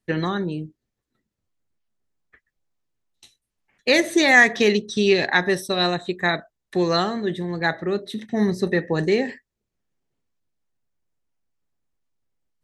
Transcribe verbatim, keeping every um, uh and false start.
Seu nome? Esse é aquele que a pessoa ela fica pulando de um lugar para outro, tipo como um superpoder?